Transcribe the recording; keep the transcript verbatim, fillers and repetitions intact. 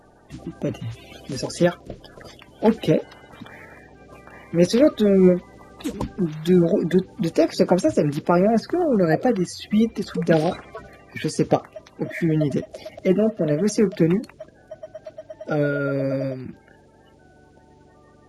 Pas des, des sorcières. Ok. Mais ce genre de, de, de, de texte comme ça, ça me dit pas rien. Est-ce qu'on n'aurait pas des suites, des trucs d'avant? Je sais pas. Aucune idée. Et donc, on avait aussi obtenu... Euh,